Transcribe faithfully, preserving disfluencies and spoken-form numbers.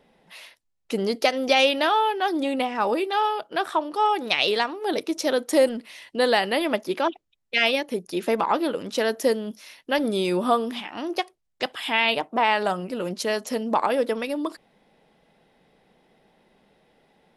Hình như chanh dây nó nó như nào ấy, nó nó không có nhạy lắm với lại cái gelatin, nên là nếu như mà chị có chay á thì chị phải bỏ cái lượng gelatin nó nhiều hơn hẳn, chắc gấp hai gấp ba lần cái lượng gelatin bỏ vô trong mấy cái mức.